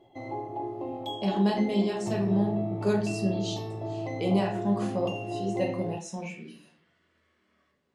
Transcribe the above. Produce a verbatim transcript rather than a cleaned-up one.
Hermann Meyer Salomon Goldschmidt est né à Francfort, fils d'un commerçant juif.